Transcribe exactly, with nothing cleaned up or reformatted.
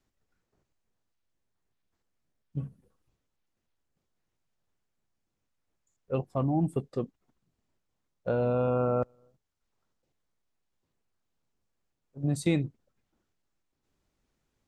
القانون في الطب. آه... ابن سينا.